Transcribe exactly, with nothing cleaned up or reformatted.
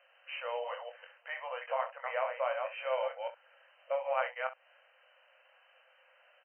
show and people that talk to me outside the show, well, like, uh,